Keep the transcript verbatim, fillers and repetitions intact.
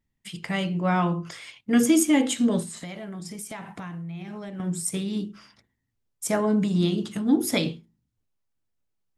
Ficar igual. Não sei se é a atmosfera, não sei se é a panela, não sei se é o ambiente, eu não sei.